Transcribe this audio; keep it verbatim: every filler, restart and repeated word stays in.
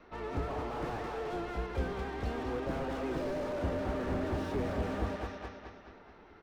without any